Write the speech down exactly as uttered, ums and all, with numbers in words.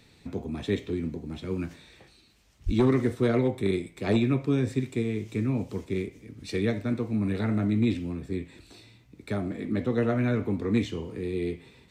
un poco más esto, ir un poco más a una. Y yo creo que fue algo que, que ahí no puedo decir que, que no, porque sería tanto como negarme a mí mismo. Es decir, que me, me toca la vena del compromiso. Eh,